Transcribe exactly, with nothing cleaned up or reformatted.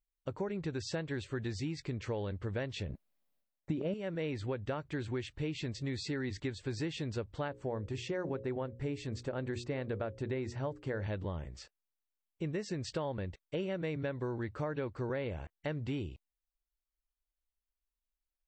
According to the Centers for Disease Control and Prevention, the A M A's What Doctors Wish Patients Knew series gives physicians a platform to share what they want patients to understand about today's healthcare headlines. In this installment, A M A member Ricardo Correa, M D